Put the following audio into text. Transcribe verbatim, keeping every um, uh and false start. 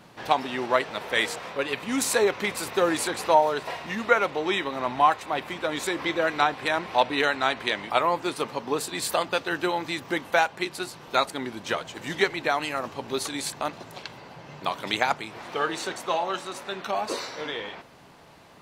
tumble you right in the face. But if you say a pizza's thirty-six dollars, you better believe I'm going to march my feet down. You say be there at nine p m, I'll be here at nine p m I don't know if there's a publicity stunt that they're doing with these big fat pizzas. That's going to be the judge. If you get me down here on a publicity stunt, not going to be happy. thirty-six dollars this thing costs? thirty-eight.